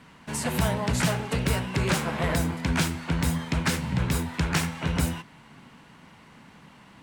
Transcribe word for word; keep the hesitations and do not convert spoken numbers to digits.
It's finally starting to get the upper hand.